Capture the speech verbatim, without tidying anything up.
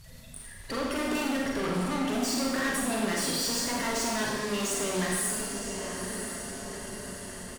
東京電力と日本原子力発電が出資した会社が運営しています。